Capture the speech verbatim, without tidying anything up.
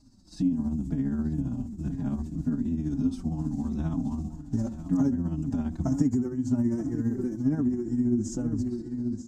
seen around the Bay Area that have very either this one or that one. Yeah, driving around the back of I it. think the reason I got your an interview with you is, uh,